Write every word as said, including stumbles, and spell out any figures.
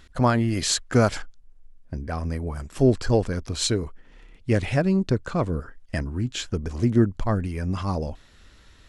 Come on, ye scut!" And down they went, full tilt at the Sioux, yet heading to cover and reach the beleaguered party in the hollow.